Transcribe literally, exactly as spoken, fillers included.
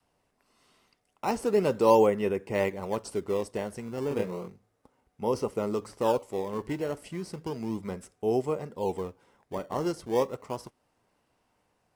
I stood in the doorway near the keg and watched the girls dancing in the living room. Most of them looked thoughtful and repeated a few simple movements over and over, while others whirled across the